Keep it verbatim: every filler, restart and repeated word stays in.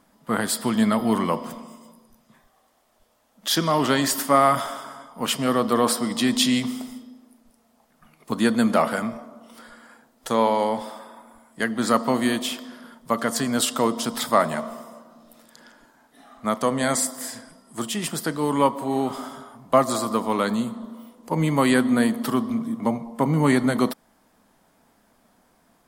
pojechać wspólnie na urlop. Trzy małżeństwa, ośmioro dorosłych dzieci pod jednym dachem. To jakby zapowiedź wakacyjne szkoły przetrwania. Natomiast wróciliśmy z tego urlopu bardzo zadowoleni, pomimo jednej trud... pomimo jednego